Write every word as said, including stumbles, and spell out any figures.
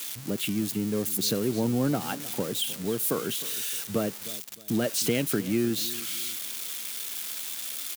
let you use the indoor facility when we're not. Of course, we're first. But let Stanford use